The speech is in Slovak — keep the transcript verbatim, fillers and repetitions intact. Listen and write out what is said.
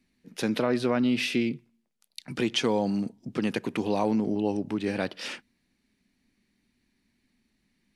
centralizovanejší, pričom úplne takú tú hlavnú úlohu bude hrať